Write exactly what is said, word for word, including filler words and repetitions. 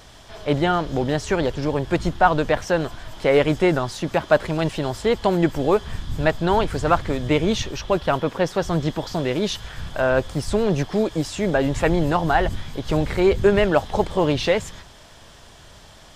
Eh bien, bon, bien sûr, il y a toujours une petite part de personnes qui a hérité d'un super patrimoine financier, tant mieux pour eux. Maintenant, il faut savoir que des riches, je crois qu'il y a à peu près soixante-dix pour cent des riches euh, qui sont du coup issus bah, d'une famille normale et qui ont créé eux-mêmes leur propre richesse.